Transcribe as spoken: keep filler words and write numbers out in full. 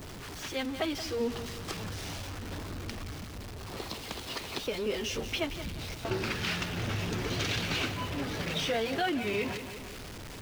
先背书，田园薯片，选一个鱼。